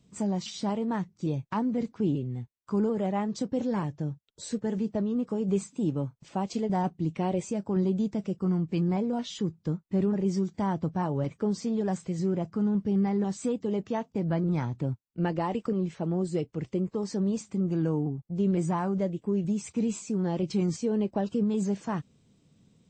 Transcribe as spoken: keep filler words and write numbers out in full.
Senza lasciare macchie. Underqueen, colore arancio perlato, super vitaminico ed estivo. Facile da applicare sia con le dita che con un pennello asciutto. Per un risultato power consiglio la stesura con un pennello a setole piatte e bagnato, magari con il famoso e portentoso Mist and Glow di Mesauda, di cui vi scrissi una recensione qualche mese fa.